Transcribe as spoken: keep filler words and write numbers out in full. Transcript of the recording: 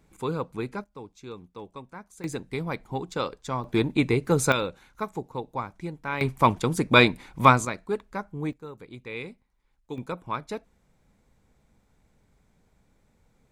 phối hợp với các tổ trưởng, tổ công tác xây dựng kế hoạch hỗ trợ cho tuyến y tế cơ sở, khắc phục hậu quả thiên tai, phòng chống dịch bệnh và giải quyết các nguy cơ về y tế, cung cấp hóa chất,